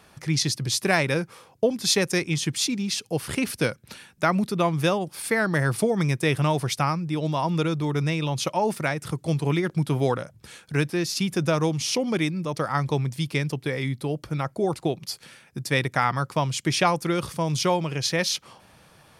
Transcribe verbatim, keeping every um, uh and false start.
crisis te bestrijden om te zetten in subsidies of giften. Daar moeten dan wel ferme hervormingen tegenover staan die onder andere door de Nederlandse overheid gecontroleerd moeten worden. Rutte ziet het daarom somber in dat er aankomend weekend op de E U-top een akkoord komt. De Tweede Kamer kwam speciaal terug van zomerreces